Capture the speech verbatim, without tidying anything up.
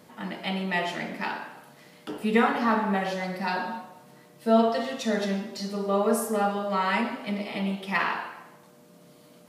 on any measuring cup. If you don't have a measuring cup, fill up the detergent to the lowest level line in any cap.